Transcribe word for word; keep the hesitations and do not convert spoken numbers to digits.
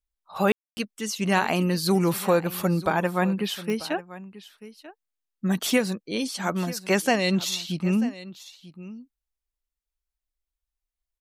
Heute gibt es wieder eine Solo-Folge von Badewannengespräche. Matthias und ich haben uns gestern entschieden,